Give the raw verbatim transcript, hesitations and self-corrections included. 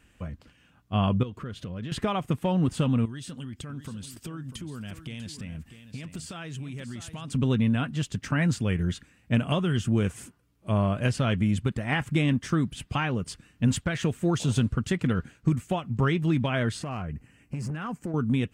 way. Uh, Bill Kristol. I just got off the phone with someone who recently returned from his third tour in Afghanistan. He emphasized we had responsibility not just to translators and others with uh, S I Vs, but to Afghan troops, pilots, and special forces in particular who'd fought bravely by our side. He's now forwarded me a